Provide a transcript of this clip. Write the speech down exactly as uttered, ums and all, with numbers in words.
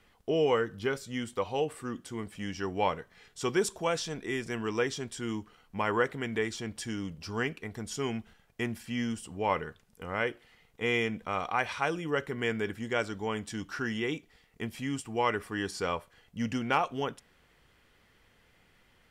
or just use the whole fruit to infuse your water? So this question is in relation to my recommendation to drink and consume infused water. All right. And uh, I highly recommend that if you guys are going to create infused water for yourself, you do not want